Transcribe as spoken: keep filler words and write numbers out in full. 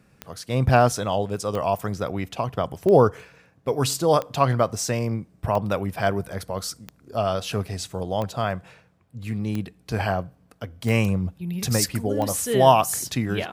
Xbox Game Pass and all of its other offerings that we've talked about before, but we're still talking about the same problem that we've had with Xbox uh, Showcase for a long time. You need to have a game to make exclusives. people want to flock to your yeah.